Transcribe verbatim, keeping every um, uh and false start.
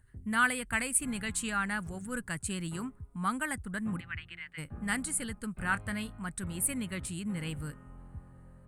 நாளைய கடைசி நிகழ்ச்சியான ஒவ்வொரு கச்சேரியும் மங்களத்துடன் முடிவடைகிறது. நன்றி செலுத்தும் பிரார்த்தனை மற்றும் இசை நிகழ்ச்சியின் நிறைவு.